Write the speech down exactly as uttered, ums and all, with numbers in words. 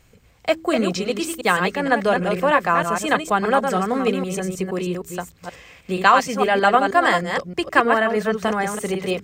E quindi i cristiani che hanno a dormire fuori casa sino a quando la zona non viene messa in sicurezza. Le cause dell'allavancamento piccamo ora risultano essere tre.